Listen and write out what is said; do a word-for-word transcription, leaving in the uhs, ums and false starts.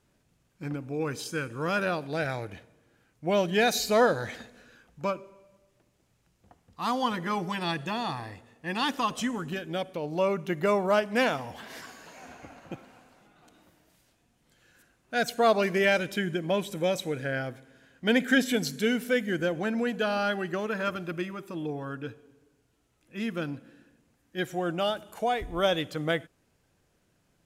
And the boy said right out loud, "Well, yes, sir, but I want to go when I die, and I thought you were getting up the load to go right now." That's probably the attitude that most of us would have. Many Christians do figure that when we die, we go to heaven to be with the Lord, even if we're not quite ready to make